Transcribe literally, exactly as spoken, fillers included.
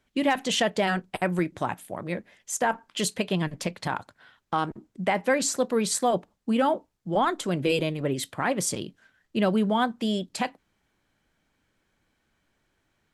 you'd have to shut down every platform. You're stop just picking on TikTok. Um, that very slippery slope. We don't want to invade anybody's privacy. You know, we want the tech